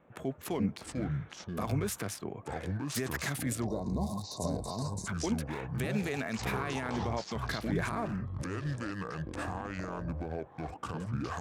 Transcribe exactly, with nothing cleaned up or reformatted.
pro Pfund. Warum ist das so? Wird Kaffee sogar noch teurer? Und werden wir in ein paar Jahren überhaupt noch Kaffee haben? Werden wir in ein paar Jahren überhaupt noch Kaffee